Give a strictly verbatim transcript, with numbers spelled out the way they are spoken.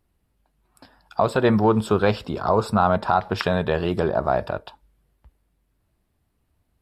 Außerdem wurden zu Recht die Ausnahmetatbestände der Regel erweitert.